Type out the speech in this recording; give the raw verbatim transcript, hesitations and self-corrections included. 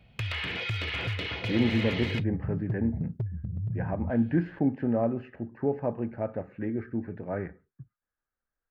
Geben Sie mir bitte den Präsidenten. Wir haben ein dysfunktionales Strukturfabrikat der Pflegestufe drei.